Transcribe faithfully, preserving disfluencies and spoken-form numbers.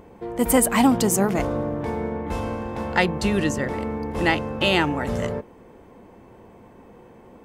that says I don't deserve it. I do deserve it, and I am worth it.